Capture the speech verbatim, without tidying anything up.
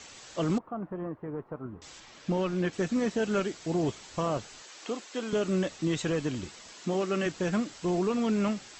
Ilmi konferensiyaga çyryly. Moğol Nefesiň eserleri urus, fars, türk dillerini neşir edildi. Moğol Nefesiň dogulun gününiň